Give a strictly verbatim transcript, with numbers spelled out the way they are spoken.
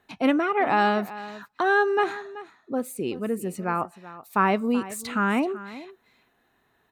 In a matter of, um, let's see, what is this, about five weeks time?